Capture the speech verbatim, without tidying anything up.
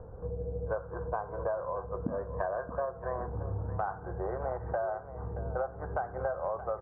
ترافیک سنگین در آزادگاه کرج قزوین، محدوده میشهر، ترافیک سنگین در آزاد